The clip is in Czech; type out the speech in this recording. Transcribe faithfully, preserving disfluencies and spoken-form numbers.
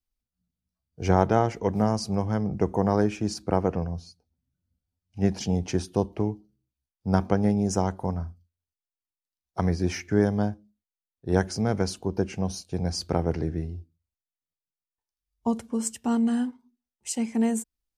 Žádáš od nás mnohem dokonalejší spravedlnost, vnitřní čistotu, naplnění zákona. A my zjišťujeme, jak jsme ve skutečnosti nespravedliví. Odpusť, Pane, všechny